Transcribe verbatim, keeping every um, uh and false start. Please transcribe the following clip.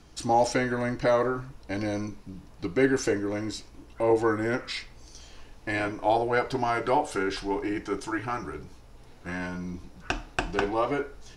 small fingerling powder, and then the bigger fingerlings over an inch, and all the way up to my adult fish will eat the three hundred, and they love it.